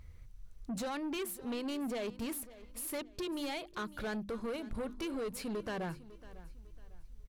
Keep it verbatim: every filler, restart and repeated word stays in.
Jaundice, meningitis, সেপ্টিমিয়ায় আক্রান্ত হয়ে ভর্তি হয়েছিল তারা।